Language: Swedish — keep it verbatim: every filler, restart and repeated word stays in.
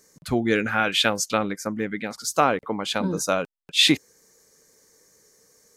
tog ju den här känslan liksom, blev ju ganska stark och man kände mm. så här, shit,